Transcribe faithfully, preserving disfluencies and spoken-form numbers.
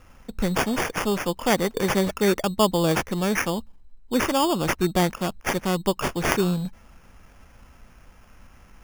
The Princess Social Credit is as great a bubble as commercial. We should all of us be bankrupt if our books were seen.